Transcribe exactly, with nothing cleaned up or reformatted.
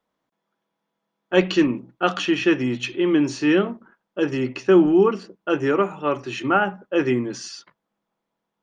Akken aqcic ad yečč imensi, ad yekk tawwurt, ad iruḥ ɣer tejmaɛt ad ines.